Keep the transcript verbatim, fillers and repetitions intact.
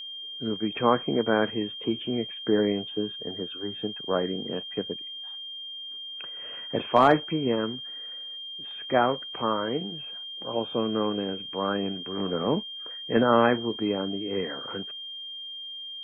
We'll be talking about his teaching experiences and his recent writing activities. At five p.m., Scout Pines, also known as Brian Bruno, and I will be on the air.